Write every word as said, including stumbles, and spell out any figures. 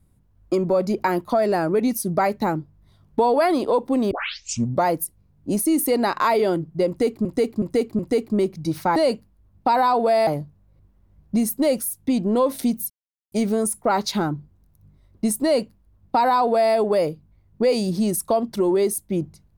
im body and coil am ready to bite am, but when e open im to bite, e see say na iron dem take take take take make the fire. Snake para well. The snake speed no fit even scratch am. The snake para well well wey e his come throway speed.